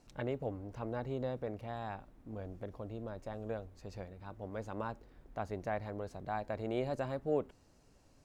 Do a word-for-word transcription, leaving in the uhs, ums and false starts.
อันนี้ผมทำหน้าที่ได้เป็นแค่เหมือนเป็นคนที่มาแจ้งเรื่องเฉยๆนะครับผมไม่สามารถตัดสินใจแทนบริษัทได้แต่ทีนี้ถ้าจะให้พูด